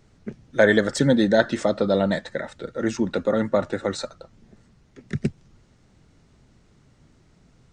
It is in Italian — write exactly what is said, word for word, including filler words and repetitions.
La rilevazione dei dati fatta dalla Netcraft risulta però in parte falsata.